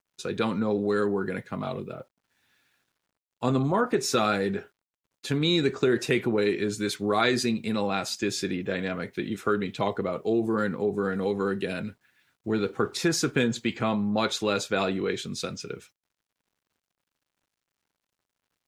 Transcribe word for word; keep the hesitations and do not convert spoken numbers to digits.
I don't know where we're going to come out of that. On the market side, to me, the clear takeaway is this rising inelasticity dynamic that you've heard me talk about over and over and over again, where the participants become much less valuation sensitive.